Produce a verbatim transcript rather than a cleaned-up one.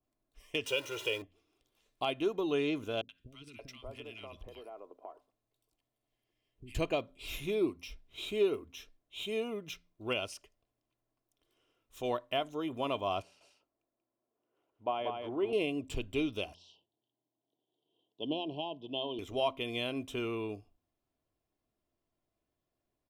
It's interesting. I do believe that President Trump, President hit, Trump it hit it out of the park. He took a huge, huge, huge risk for every one of us by, by agreeing to do this. The man had to know he was walking into